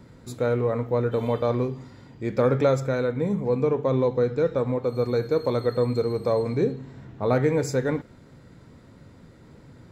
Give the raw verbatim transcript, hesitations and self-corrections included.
కాయలు అనుకోవాలి టమోటాలు ఈ థర్డ్ క్లాస్ కాయలన్నీ వంద రూపాయల లోపు అయితే టమోటా ధరలు అయితే పలకటం జరుగుతూ ఉంది. అలాగే ఇంకా సెకండ్